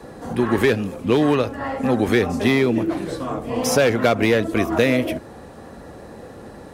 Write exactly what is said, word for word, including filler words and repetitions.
do governo Lula, no governo Dilma, Sérgio Gabrielli presidente.